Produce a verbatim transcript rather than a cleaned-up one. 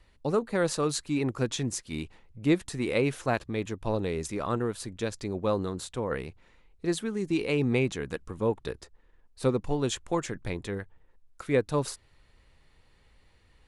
Although Karasowski and Klaczynski give to the A-flat major Polonaise the honor of suggesting a well-known story, it is really the A major that provoked it. So the Polish portrait painter Kwiatowski